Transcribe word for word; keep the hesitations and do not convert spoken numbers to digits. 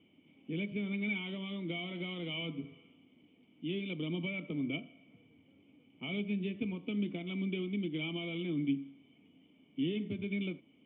Election అనగానే ఆగమాగం గావర గావర కావద్దు. ఏ ఇలా బ్రహ్మ పదార్థం ఉందా? ఆలోచన చేస్తే మొత్తం మీ కళ్ళ ముందే ఉంది, మీ గ్రామాలలోనే ఉంది. ఏం పెద్ద దీనిలో